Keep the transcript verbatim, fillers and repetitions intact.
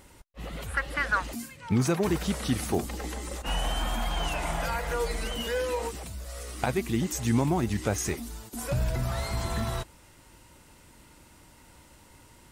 Cette saison, nous avons l'équipe qu'il faut. Avec les hits du moment et du passé.